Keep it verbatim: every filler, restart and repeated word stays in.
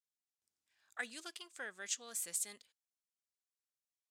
Are you looking for a virtual assistant